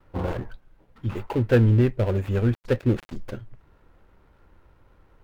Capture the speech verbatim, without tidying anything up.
Il est contaminé par le virus Technocyte.